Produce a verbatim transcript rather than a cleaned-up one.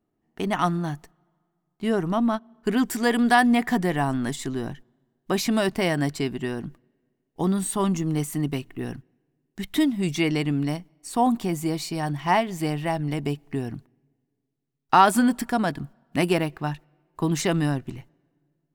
Beni anlat. Diyorum ama hırıltılarımdan ne kadarı anlaşılıyor. Başımı öte yana çeviriyorum. Onun son cümlesini bekliyorum. Bütün hücrelerimle, son kez yaşayan her zerremle bekliyorum. Ağzını tıkamadım. Ne gerek var? Konuşamıyor bile.